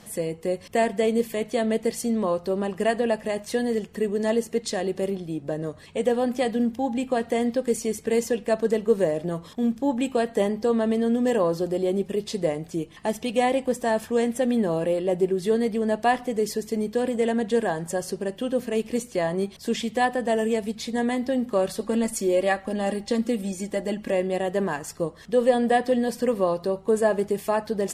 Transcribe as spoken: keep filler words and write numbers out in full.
Sete tarda in effetti a mettersi in moto malgrado la creazione del Tribunale Speciale per il Libano e davanti ad un pubblico attento che si è espresso il capo del governo, un pubblico attento ma meno numeroso degli anni precedenti. A spiegare questa affluenza minore la delusione di una parte dei sostenitori della maggioranza, soprattutto fra i cristiani, suscitata dal riavvicinamento in corso con la Siria con la recente visita del Premier a Damasco. Dove è andato il nostro voto? Cosa avete fatto del